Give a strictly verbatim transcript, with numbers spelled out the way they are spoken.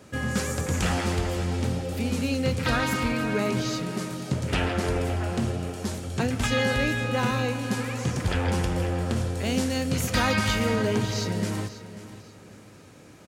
Feeding a conspiration until it dies. Enemies calculation.